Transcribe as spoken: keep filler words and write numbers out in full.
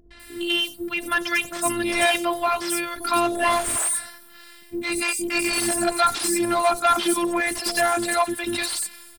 With my drink from the table whilst we record this. I got you know I got a good way to start it off because